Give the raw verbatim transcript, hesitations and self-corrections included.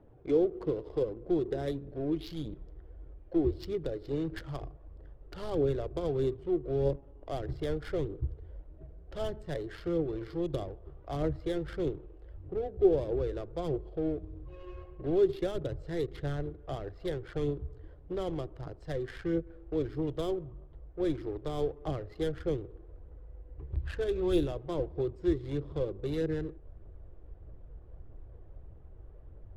有可和古代古稀古稀的警察，他为了保卫祖国而献身，他才是为主导而献身。如果为了保护国家的财产而献身，那么他才是为主导为主导而献身。谁为了保护自己和别人